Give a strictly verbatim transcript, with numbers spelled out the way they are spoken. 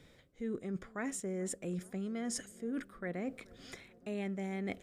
who impresses a famous food critic and then